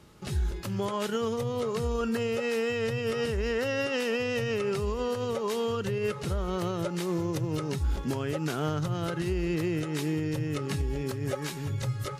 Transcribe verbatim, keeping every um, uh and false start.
মরণে ওরে প্রাণ ময়না রে